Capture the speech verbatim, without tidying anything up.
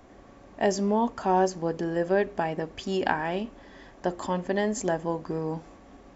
as more cars were delivered by the P I the confidence level grew